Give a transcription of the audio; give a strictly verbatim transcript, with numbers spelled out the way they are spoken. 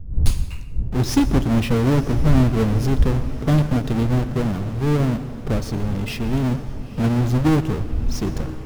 Usiku tumeshauriwa kuvaa nguo nzito kwani tunategemea kuwa na mvua kwa asilimia ishirini na nyuzi joto sita.